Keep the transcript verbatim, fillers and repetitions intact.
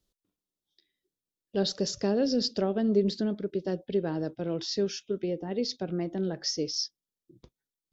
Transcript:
Les cascades es troben dins d'una propietat privada però els seus propietaris permeten l'accés.